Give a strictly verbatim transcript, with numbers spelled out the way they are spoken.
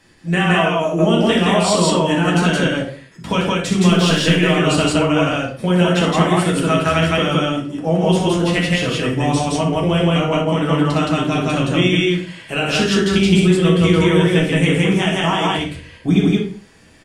Now, now one, one thing also, and not to put, put too much negative on this, I want to point out to argue for the Kaipa almost won the championship. They lost one point, one point in overtime to Tel Aviv, and I'm sure teams leaving Tokyo are thinking, hey, if we had Ike, we